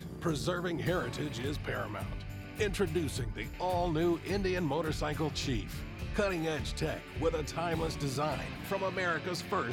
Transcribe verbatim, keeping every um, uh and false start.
Preserving heritage is paramount. Introducing the all-new Indian Motorcycle Chief. Cutting-edge tech with a timeless design from America's first